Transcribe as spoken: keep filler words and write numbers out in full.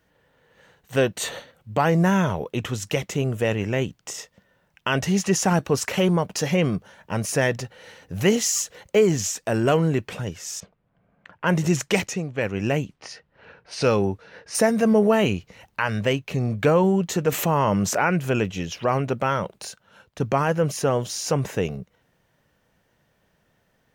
that by now it was getting very late, and his disciples came up to him and said, "This is a lonely place, and it is getting very late. So send them away, and they can go to the farms and villages round about to buy themselves something